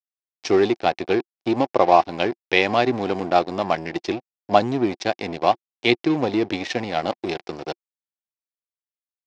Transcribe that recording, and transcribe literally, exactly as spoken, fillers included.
ചുഴലിക്കാറ്റുകൾ, ഹിമപ്രവാഹങ്ങൾ, പേമാരി മൂലമുണ്ടാകുന്ന മണ്ണിടിച്ചിൽ, മഞ്ഞുവീഴ്ച എന്നിവ ഏറ്റവും വലിയ ഭീഷണിയാണ് ഉയർത്തുന്നത്.